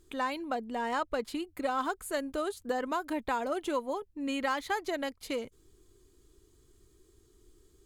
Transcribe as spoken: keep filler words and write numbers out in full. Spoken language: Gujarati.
હોટલાઈન બદલાયા પછી ગ્રાહક સંતોષ દરમાં ઘટાડો જોવો નિરાશાજનક છે.